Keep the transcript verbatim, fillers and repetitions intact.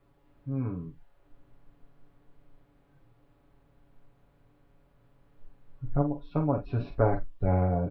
Hmm. I somewhat suspect that